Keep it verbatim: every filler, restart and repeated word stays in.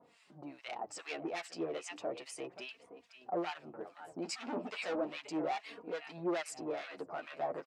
do that. So we have the F D A that's in charge of safety. A lot of improvements need to be there when they do that. We have the U S D A, the Department of Agriculture.